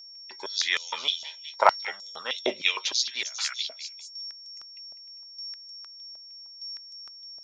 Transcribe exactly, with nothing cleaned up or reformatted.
tensioni tra comune e diocesi di Asti.